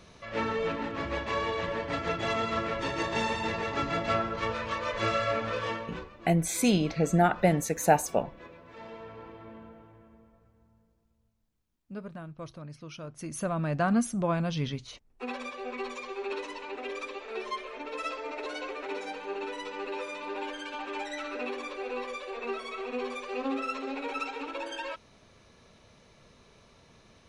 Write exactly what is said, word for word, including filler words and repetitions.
And seed has not been successful. Dobar dan, poštovani slušaoci. Sa vama je danas Bojana Žižić.